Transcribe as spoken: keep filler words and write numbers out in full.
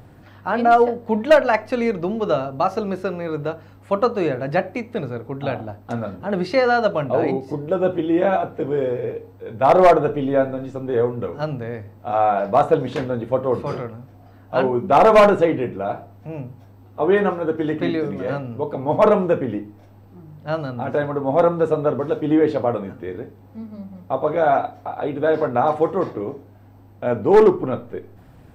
and అವು కుడ్లాట్లా actually ಇರ್ ದುಂಬುದ Basel mission ಇರುದ photo ತುಯ್ಯಾಡ Jatti ಇತ್ತನು sir ಕುಡ್ಲಾಟ್ಲ and ವಿಷಯದಾದ ಪಂಡ ಕುಡ್ಲದ ಪಿಲಿಯ ಅತ್ತ ಧಾರವಾಡದ ಪಿಲಿಯ ಅಂದೊಂಜಿ ಸಂದೇಹ ಉಂಡು ಅಂದೆ ಬಾಸಲ್ ಮಿಷನ್ ಒಂಜಿ ಫೋಟೋ ಫೋಟೋ ಅವು ಧಾರವಾಡ ಸೈಡ್ ಇಡ್ಲ ಅವೇ ನಮ್ಮದ ಪಿಲಿ ಬೊಕ್ಕ ಮೊಹರಂದ ಪಿಲಿ ಆ ಟೈಮ್ ಮೊಹರಂದ ಸಂದರ್ಭಡ್ಲ ಪಿಲಿವೇಷ ಪಾಡೋನಿತ್ತೇರು ಅಪಗ ಐಟ್ ದಾಯ ಪಂಡ ಆ ಫೋಟೋ ದೋಲು ಪುನತ್ತೆ